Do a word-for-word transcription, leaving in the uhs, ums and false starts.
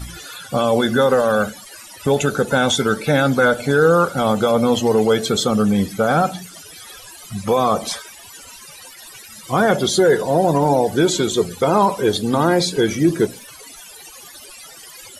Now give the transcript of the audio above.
Uh, we've got our filter capacitor can back here. Uh, God knows what awaits us underneath that. But I have to say, all in all, this is about as nice as you could